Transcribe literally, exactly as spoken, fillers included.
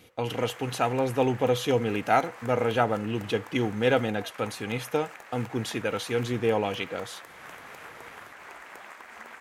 Els responsables de l'operació militar barrejaven l'objectiu merament expansionista amb consideracions ideològiques.